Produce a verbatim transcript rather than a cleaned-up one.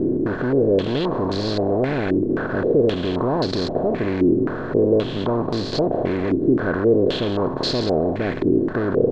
If you had mentioned later on, I should have been glad to accompany you, and let Donkey touch me when you had really somewhat trouble about the photo.